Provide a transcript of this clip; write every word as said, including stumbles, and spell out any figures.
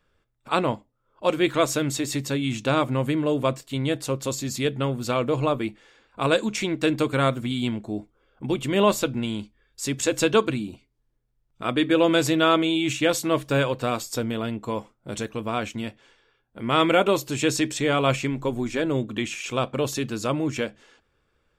Ano, odvykla jsem si sice již dávno vymlouvat ti něco, co jsi s jednou vzal do hlavy, ale učiň tentokrát výjimku. Buď milosrdný, jsi přece dobrý. Aby bylo mezi námi již jasno v té otázce, milenko, řekl vážně. Mám radost, že si přijala Šimkovu ženu, když šla prosit za muže.